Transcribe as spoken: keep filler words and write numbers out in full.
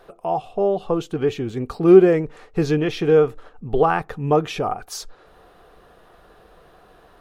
a whole host of issues, including his initiative Black Mugshots.